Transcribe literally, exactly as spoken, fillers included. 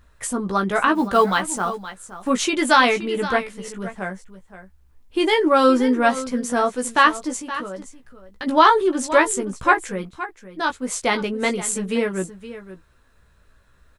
Some blunder, I will go myself, for she desired me to breakfast with her. He then rose and dressed himself as fast as he could, and while he was dressing, Partridge, notwithstanding many severe